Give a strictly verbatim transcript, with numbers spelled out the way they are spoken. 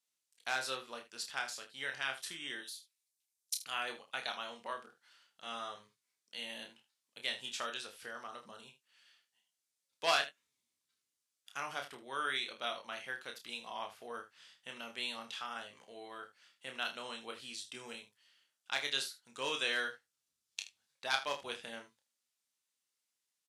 as of like this past like year and a half, two years, I, I got my own barber. Um, and again, he charges a fair amount of money, but I don't have to worry about my haircuts being off or him not being on time or him not knowing what he's doing. I could just go there, dap up with him,